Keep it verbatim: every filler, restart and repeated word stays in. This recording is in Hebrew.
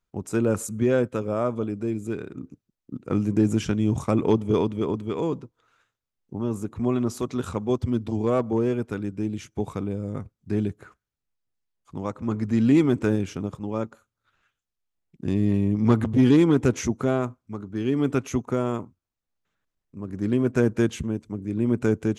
רוצה להשביע את הרעב על ידי זה, על ידי זה שאני אוכל עוד ועוד ועוד ועוד. הוא אומר, זה כמו לנסות לכבות מדורה בוערת על ידי לשפוך עליה דלק. אנחנו רק מגדילים את האש, אנחנו רק אה, מגבירים את התשוקה, מגבירים את התשוקה, מגדילים את ה-attachment, מגדילים את ה-attachment,